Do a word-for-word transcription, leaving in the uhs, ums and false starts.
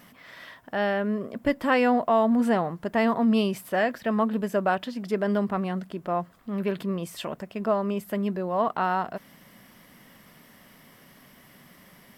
pytają o muzeum, pytają o miejsce, które mogliby zobaczyć, gdzie będą pamiątki po Wielkim Mistrzu. Takiego miejsca nie było, a